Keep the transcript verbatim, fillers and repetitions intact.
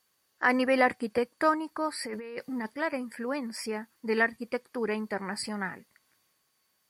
A nivel arquitectónico se ve una clara influencia de la arquitectura internacional.